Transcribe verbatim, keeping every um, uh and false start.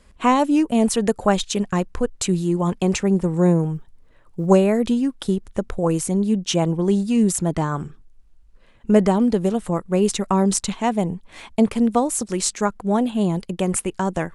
Have you answered the question I put to you on entering the room? Where do you keep the poison you generally use, madame?" Madame de Villefort raised her arms to heaven and convulsively struck one hand against the other.